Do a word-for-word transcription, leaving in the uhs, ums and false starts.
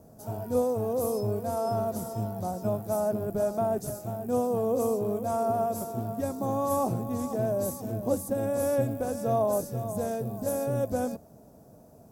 مجنونم من و قلب مجنونم یه ماه دیگه حسین بذار زنده بم